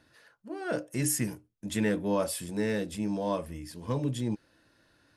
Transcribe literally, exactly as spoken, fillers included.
Esse de negócios, né, de imóveis, o ramo de